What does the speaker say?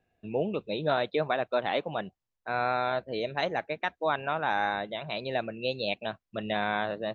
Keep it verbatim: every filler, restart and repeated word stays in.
muốn được nghỉ ngơi chứ không phải là cơ thể của mình. Ờ, thì em thấy là cái cách của anh đó là chẳng hạn như là mình nghe nhạc nè, mình à,